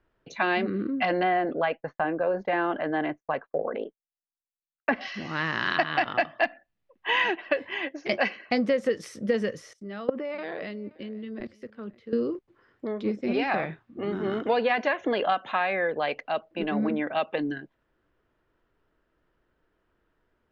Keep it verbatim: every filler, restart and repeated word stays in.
time. Mm-hmm. And then like the sun goes down and then it's like forty. Wow. and, and does it does it snow there in, in New Mexico too? Mm-hmm. Do you think? Yeah. Mm-hmm. Wow. Well, yeah, definitely up higher, like up, you know, mm-hmm. when you're up in the